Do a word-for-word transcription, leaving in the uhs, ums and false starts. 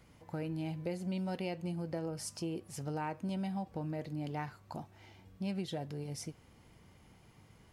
Pokojne, bez mimoriadnych udalostí, zvládneme ho pomerne ľahko. Nevyžaduje si